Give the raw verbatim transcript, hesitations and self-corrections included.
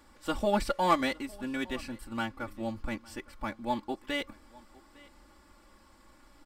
So Horse Army is the new addition to the Minecraft one point six point one update.